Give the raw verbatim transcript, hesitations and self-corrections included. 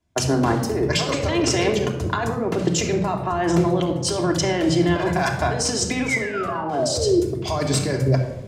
That's been mine too. Okay, thanks, Ames. I grew up with the chicken pot pies and the little silver tins, you know. This is beautifully balanced. The pie just gave me a